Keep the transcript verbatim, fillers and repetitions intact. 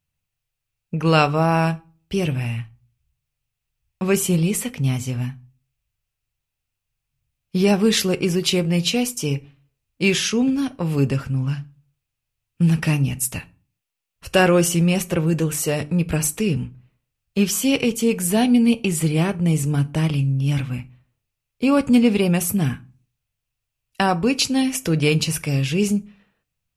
Глава первая. Василиса Князева. Я вышла из учебной части и шумно выдохнула. Наконец-то. Второй семестр выдался непростым, и все эти экзамены изрядно измотали нервы и отняли время сна. Обычная студенческая жизнь